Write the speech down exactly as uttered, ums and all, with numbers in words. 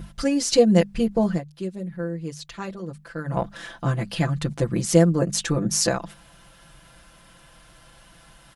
pleased him that people had given her his title of colonel on account of the resemblance to himself.